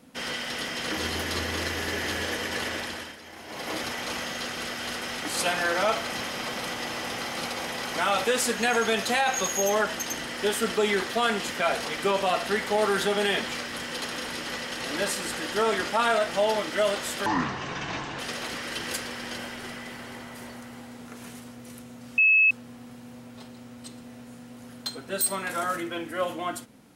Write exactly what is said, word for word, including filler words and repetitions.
Center it up. Now if this had never been tapped before, this would be your plunge cut. You'd go about three quarters of an inch. And this is to drill your pilot hole and drill it straight. But this one had already been drilled once.